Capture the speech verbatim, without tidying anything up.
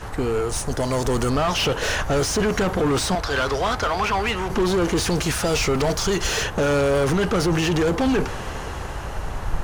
que sont en ordre de marche. Euh, c'est le cas pour le centre et la droite. Alors moi j'ai envie de vous poser la question qui fâche d'entrée. Euh, vous n'êtes pas obligé d'y répondre, mais